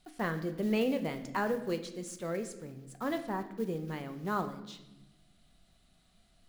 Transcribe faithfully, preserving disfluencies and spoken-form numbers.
founded the main event out of which this story springs on a fact within my own knowledge.